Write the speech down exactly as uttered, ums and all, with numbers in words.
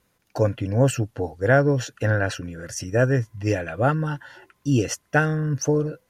Continuó sus posgrados en las universidades de Alabama y Stanford.